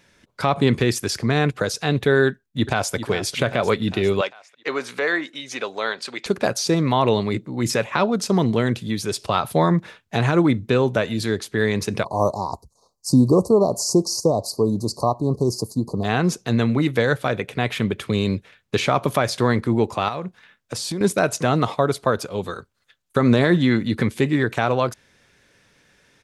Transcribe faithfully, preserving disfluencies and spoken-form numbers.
Copy and paste this command, press enter, you pass the you quiz, pass check out what you do. Like, it was very easy to learn. So we took that same model and we we said, how would someone learn to use this platform? And how do we build that user experience into our app? So you go through about six steps where you just copy and paste a few commands, and then we verify the connection between the Shopify store and Google Cloud. As soon as that's done, the hardest part's over. From there, you you configure your catalog.